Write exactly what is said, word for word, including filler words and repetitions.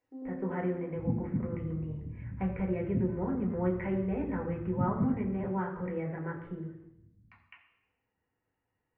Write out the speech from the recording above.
Tatũ harĩ ũnene gũkũ bũrũri-inĩ, aikari a Gĩthumo nĩ moĩkaine na wendi wao mũnene wa kũrĩa thamaki.